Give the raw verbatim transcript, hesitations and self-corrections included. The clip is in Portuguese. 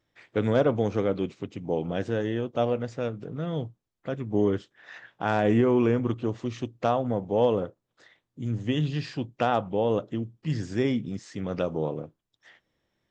Eu não era bom jogador de futebol, mas aí eu tava nessa. Não, tá de boas. Aí eu lembro que eu fui chutar uma bola, em vez de chutar a bola, eu pisei em cima da bola.